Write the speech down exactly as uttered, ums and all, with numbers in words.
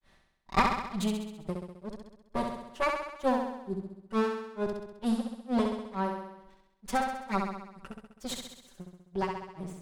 Black eyes.